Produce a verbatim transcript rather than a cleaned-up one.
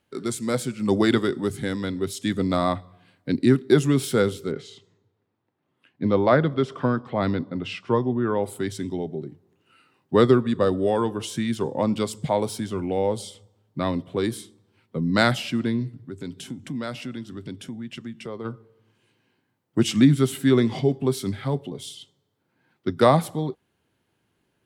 this message and the weight of it with him and with Stephen Na. And Israel says this: in the light of this current climate and the struggle we are all facing globally, whether it be by war overseas or unjust policies or laws now in place, the mass shooting within two, two mass shootings within two weeks of each other, which leaves us feeling hopeless and helpless. The gospel